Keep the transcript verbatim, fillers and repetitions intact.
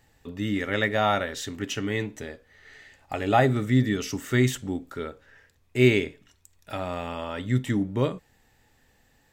di relegare semplicemente alle live video su Facebook e uh, YouTube